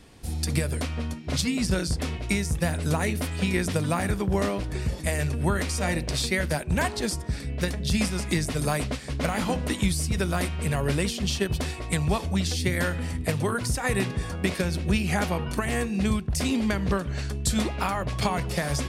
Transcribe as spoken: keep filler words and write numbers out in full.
together. Jesus is that life. He is the light of the world, and we're excited to share that. Not just that Jesus is the light, but I hope that you see the light in our relationships, in what we share, and we're excited because we have a brand new team member to our podcast.